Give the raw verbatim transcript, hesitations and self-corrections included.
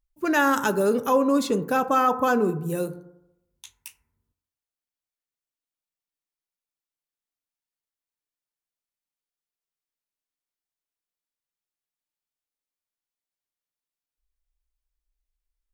Funa a garin auno shinkafa kwano biyar.